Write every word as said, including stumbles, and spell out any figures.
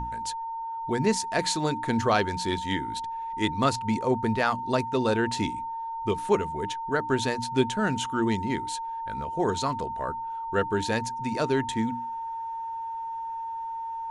When this excellent contrivance is used, it must be opened out like the letter T, the foot of which represents the turn screw in use, and the horizontal part represents the other two